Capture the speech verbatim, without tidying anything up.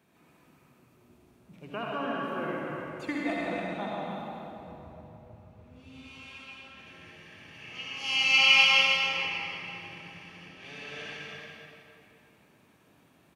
Like that one? Dude, that's not.